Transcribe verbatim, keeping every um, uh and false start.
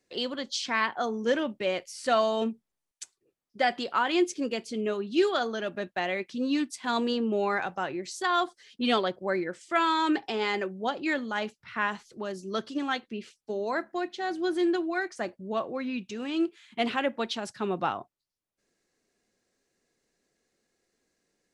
able to chat a little bit so that the audience can get to know you a little bit better. Can you tell me more about yourself, you know, like where you're from and what your life path was looking like before Bochas was in the works? Like, what were you doing and how did Bochas come about?